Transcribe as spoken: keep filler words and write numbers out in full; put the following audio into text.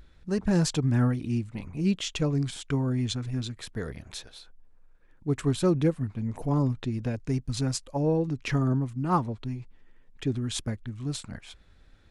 They passed a merry evening, each telling stories of his experiences, which were so different in quality that they possessed all the charm of novelty to the respective listeners.